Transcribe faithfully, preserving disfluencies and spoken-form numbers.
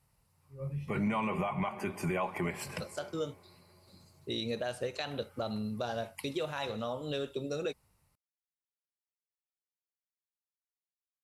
But none of that mattered to the alchemist. Saturn thì người ta sẽ canh được tầm, và cái chiêu hai của nó nếu chúng tướng được